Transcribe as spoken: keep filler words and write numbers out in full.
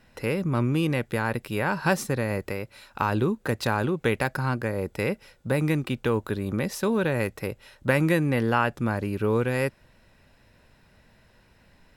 थे, मम्मी ने प्यार किया, हंस रहे थे। आलू कचालू बेटा कहाँ गए थे? बैंगन की टोकरी में सो रहे थे। बैंगन ने लात मारी, रो रहे